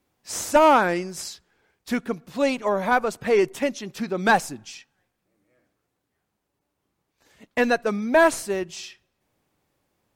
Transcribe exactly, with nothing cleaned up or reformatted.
signs to complete or have us pay attention to the message. And that the message